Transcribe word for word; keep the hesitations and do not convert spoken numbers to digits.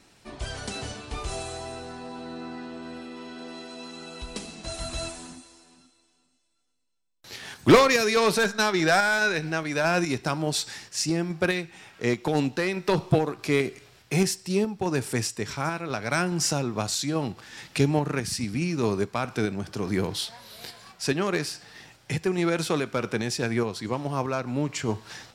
Gloria a Dios, es Navidad, es Navidad y estamos siempre eh, contentos porque es tiempo de festejar la gran salvación que hemos recibido de parte de nuestro Dios. Señores, este universo le pertenece a Dios y vamos a hablar mucho